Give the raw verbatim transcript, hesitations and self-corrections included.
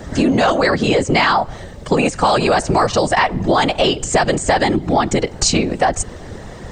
If you know where he is now, please call U S Marshals at one eight seven seven wanted two. That's